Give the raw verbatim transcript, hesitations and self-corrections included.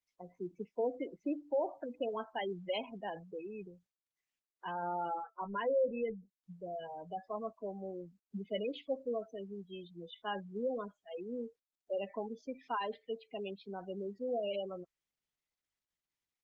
Assim, se fosse, se for para ter um açaí verdadeiro, a, a maioria da, da forma como diferentes populações indígenas faziam açaí era como se faz praticamente na Venezuela,